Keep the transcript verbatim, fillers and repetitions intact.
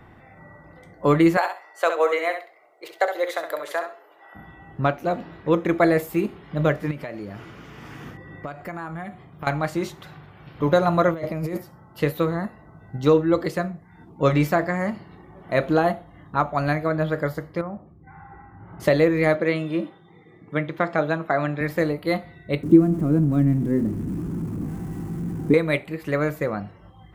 Odisha subordinate staff selection commission मतलब वो triple S C ने भर्ती निकाली है। पद का नाम है pharmacist. Total number of vacancies छः सौ है। जॉब लोकेशन ओडिशा का है। अप्लाई आप ऑनलाइन के माध्यम से कर सकते हो। सैलरी यहाँ पे रहेंगी twenty five thousand five hundred से लेके eighty one thousand one hundred. पे मैट्रिक्स लेवल सेवन।